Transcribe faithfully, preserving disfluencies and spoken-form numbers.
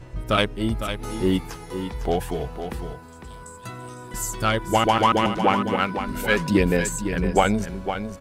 Type eight type eight eight four four four four. Type one one one one one one for D N S and one and one.